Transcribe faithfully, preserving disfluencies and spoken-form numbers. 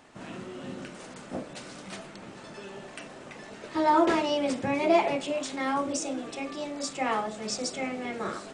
Hello, my name is Bernadette Richards, and I will be singing Turkey in the Straw with my sister and my mom.